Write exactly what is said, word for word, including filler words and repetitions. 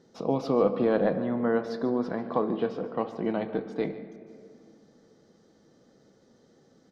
It's also appeared at numerous schools and colleges across the United States.